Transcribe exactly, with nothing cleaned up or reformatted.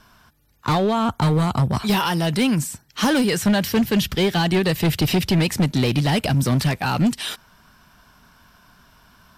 Aua, aua, aua. Ja, allerdings. Hallo, hier ist hundertfünf in Spreeradio, der fünfzig fünfzig Mix mit Ladylike am Sonntagabend.